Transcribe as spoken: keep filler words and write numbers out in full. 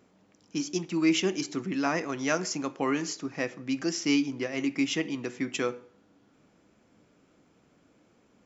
his intuition is to rely on young Singaporeans to have a bigger say in their education in the future